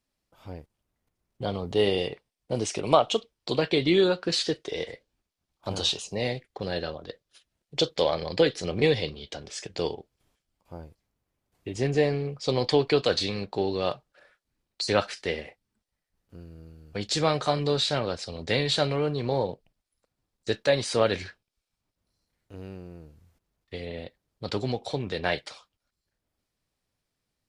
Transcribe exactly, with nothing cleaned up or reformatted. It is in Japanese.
はい。なので、なんですけど、まあちょっとだけ留学してて、半はい。年ですね、この間まで。ちょっとあの、ドイツのミュンヘンにいたんですけど、はい。で全然その東京とは人口が違くて、うーん。一番感動したのがその電車乗るにも絶対に座れる。うーん。で、まあ、どこも混んでないと。